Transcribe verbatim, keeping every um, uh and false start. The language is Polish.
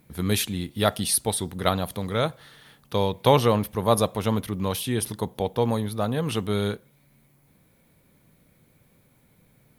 wymyśli jakiś sposób grania w tą grę, to to, że on wprowadza poziomy trudności jest tylko po to, moim zdaniem, żeby